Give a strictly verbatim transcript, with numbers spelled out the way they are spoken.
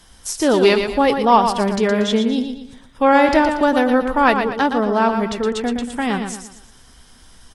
Still we have quite lost our dear Eugenie, for I doubt whether her pride will ever allow her to return to France.